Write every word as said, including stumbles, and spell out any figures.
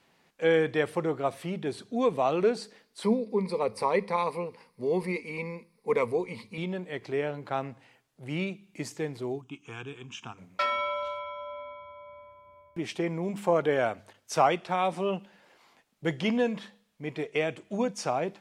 äh, der Fotografie des Urwaldes zu unserer Zeittafel, wo wir ihn oder wo ich Ihnen erklären kann, wie ist denn so die Erde entstanden. Wir stehen nun vor der Zeittafel, beginnend mit der Erdurzeit